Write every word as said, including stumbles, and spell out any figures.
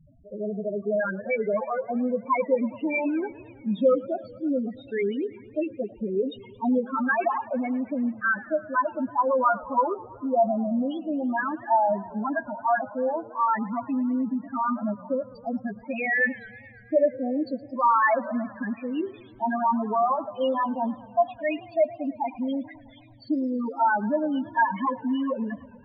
a little bit of a glare on it. There we go. Or, and you would type in Tim Joseph's Ministry Facebook page, and you come right up, and then you can uh, click like and follow our posts. We have an amazing amount of wonderful articles on helping you become an equipped and prepared citizen to thrive in this country and around the world, and um, such great tips and techniques to uh, really uh, help you in the